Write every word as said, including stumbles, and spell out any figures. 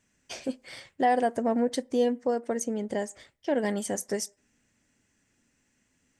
La verdad toma mucho tiempo de por sí mientras que organizas tu